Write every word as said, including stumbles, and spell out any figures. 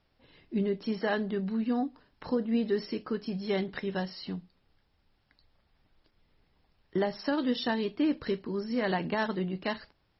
Une tisane de bouillon, produit de ses quotidiennes privations. La sœur de charité est préposée à la garde du quartier.